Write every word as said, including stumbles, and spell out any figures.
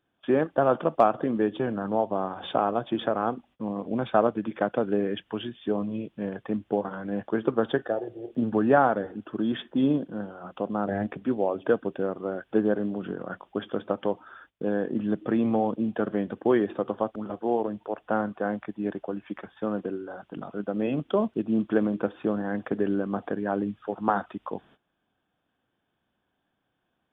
Sì, dall'altra parte invece nella nuova sala ci sarà uh, una sala dedicata alle esposizioni eh, temporanee, questo per cercare di invogliare i turisti eh, a tornare anche più volte a poter eh, vedere il museo. Ecco, questo è stato eh, il primo intervento. Poi è stato fatto un lavoro importante anche di riqualificazione del, dell'arredamento e di implementazione anche del materiale informatico.